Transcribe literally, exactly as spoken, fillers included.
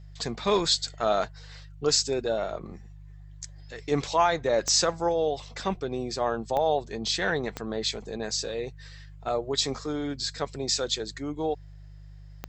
Washington Post uh, listed, um, implied that several companies are involved in sharing information with the N S A, uh, which includes companies such as Google,